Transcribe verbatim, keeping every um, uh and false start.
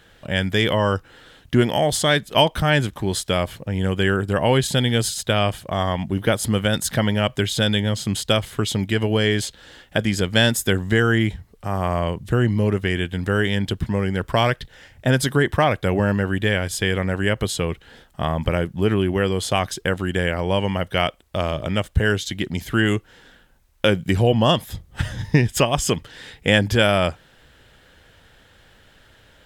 and they are doing all sides, all kinds of cool stuff. You know, they're they're always sending us stuff. Um, we've got some events coming up. They're sending us some stuff for some giveaways at these events. They're very, uh, very motivated and very into promoting their product, and it's a great product. I wear them every day. I say it on every episode, um, but I literally wear those socks every day. I love them. I've got uh, enough pairs to get me through uh, the whole month. It's awesome, and. Uh,